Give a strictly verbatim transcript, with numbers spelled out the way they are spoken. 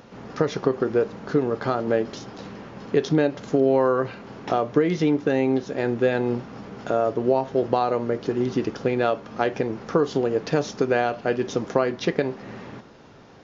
pressure cooker that Kuhn Rakan makes. It's meant for uh, braising things, and then uh, the waffle bottom makes it easy to clean up. I can personally attest to that. I did some fried chicken